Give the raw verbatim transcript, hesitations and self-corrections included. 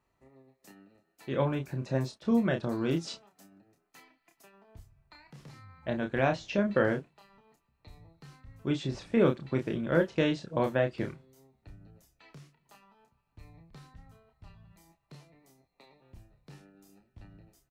It only contains two metal reeds and a glass chamber, which is filled with inert gas or vacuum.